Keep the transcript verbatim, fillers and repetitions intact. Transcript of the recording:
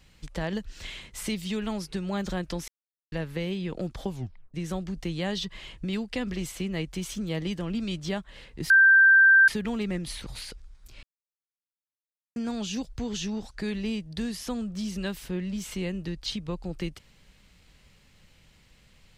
Ces violences de moindre intensité la veille ont provoqué des embouteillages, mais aucun blessé n'a été signalé dans l'immédiat, selon les mêmes sources. Non, jour pour jour que les deux cent dix-neuf lycéennes de Chibok ont été